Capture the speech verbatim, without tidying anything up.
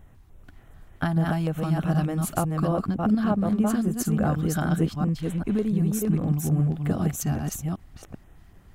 Eine Reihe von Parlamentsabgeordneten haben in dieser Sitzung auch ihre Ansichten über die jüngsten Unruhen geäußert.